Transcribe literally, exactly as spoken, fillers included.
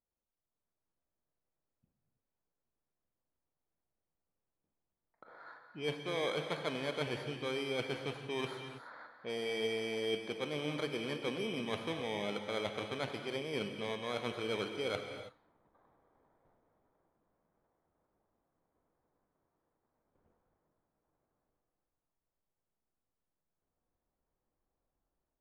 Y esto, estas caminatas de cinco días, estos tours, eh, te ponen un requerimiento mínimo, asumo, a la- para las personas que quieren ir, no, no dejan subir a cualquiera.